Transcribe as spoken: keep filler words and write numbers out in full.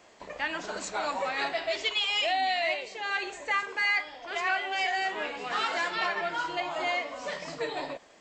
Ja, nog zo school. Is er niet één? Weet je wel, je staan bij.